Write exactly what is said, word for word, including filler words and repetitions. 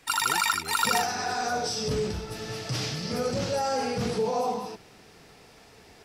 Without you, you're the light before.